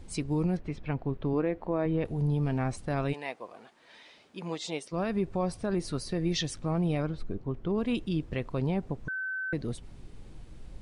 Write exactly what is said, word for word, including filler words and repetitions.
sigurnost ispram kulture koja je u njima nastajala i negovana. Imućniji slojevi postali su sve više skloni evropskoj kulturi i preko nje popularni